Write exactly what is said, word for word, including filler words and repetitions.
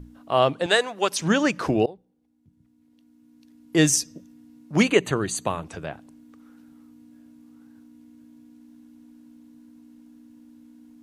Um, and then what's really cool is we get to respond to that.